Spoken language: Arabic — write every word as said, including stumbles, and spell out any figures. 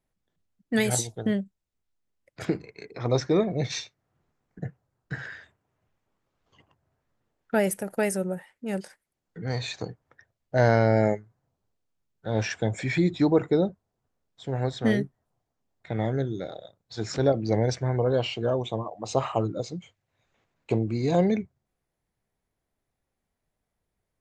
حاجة ماشي. كده. مم. خلاص كده ماشي. كويس، طب كويس والله، يلا. ماشي طيب. آه ماشي. كان في في يوتيوبر كده اسمه محمود إسماعيل. مم. كان عامل آه، سلسلة زمان اسمها مراجع الشجاع وسمع- ومسحها للأسف. كان بيعمل